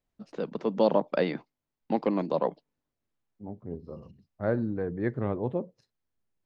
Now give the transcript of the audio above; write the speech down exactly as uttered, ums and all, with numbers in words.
بت- بتتدرب، ايوه. ممكن نتدرب. ممكن يتدرب. هل بيكره القطط؟